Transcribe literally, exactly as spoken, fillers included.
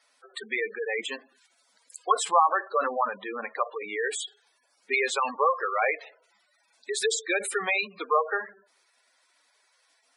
to be a good agent. What's Robert going to want to do in a couple of years? Be his own broker, right? Is this good for me, the broker?